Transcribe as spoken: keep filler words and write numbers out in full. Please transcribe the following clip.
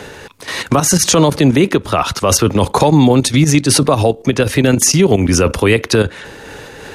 Was ist schon auf den Weg gebracht? Was wird noch kommen? Und wie sieht es überhaupt mit der Finanzierung dieser Projekte